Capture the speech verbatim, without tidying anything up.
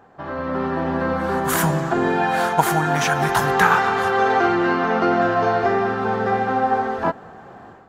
Au fond, au fond, il n'est jamais trop tard.